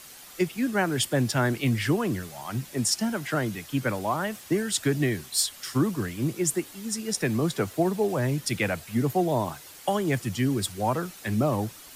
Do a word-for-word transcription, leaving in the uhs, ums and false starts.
If you'd rather spend time enjoying your lawn instead of trying to keep it alive, there's good news. TruGreen is the easiest and most affordable way to get a beautiful lawn. All you have to do is water and mow